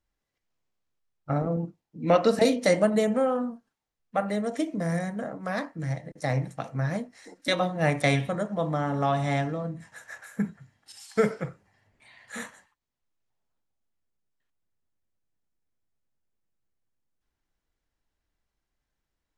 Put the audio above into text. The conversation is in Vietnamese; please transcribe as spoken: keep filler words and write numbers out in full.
Ờ, mà tôi thấy chạy ban đêm nó ban đêm nó thích mà nó mát mẻ, nó chạy nó thoải mái, chứ ban ngày chạy con nước mà mà lòi hàng luôn.